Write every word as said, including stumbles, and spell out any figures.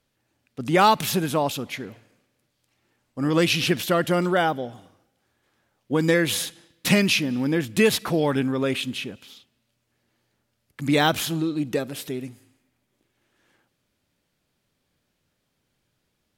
But the opposite is also true. When relationships start to unravel, when there's tension, when there's discord in relationships, it can be absolutely devastating.